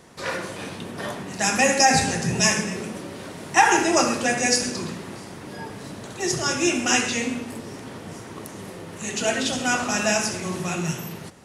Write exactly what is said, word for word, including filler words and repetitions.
In America, it's twenty-nine. Everything was the twentieth century. Please, can you imagine a traditional palace in Yoruba land?